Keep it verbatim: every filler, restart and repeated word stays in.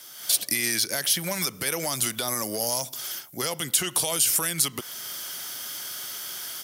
is actually one of the better ones we've done in a while. We're helping two close friends of